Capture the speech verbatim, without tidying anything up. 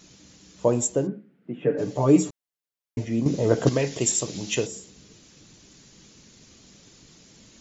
For instance, they should have employees who Mandarin and recommend places of interest.